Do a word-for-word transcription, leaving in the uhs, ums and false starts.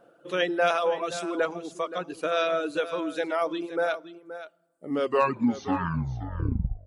يطع الله ورسوله فقد فاز فوزا عظيما. أما بعد،